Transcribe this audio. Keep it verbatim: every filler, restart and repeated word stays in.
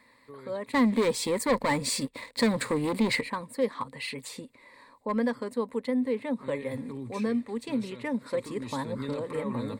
和战略协作关系正处于历史上最好的时期。我们的合作不针对任何人，我们不建立任何集团和联盟，